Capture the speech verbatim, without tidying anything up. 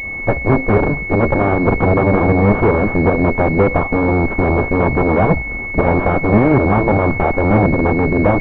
Twitter ini telah berkembang dengan muncul sejak dekade tahun seribu sembilan ratus lima puluhan dan saat ini memang pemanfaatannya di berbagai bidang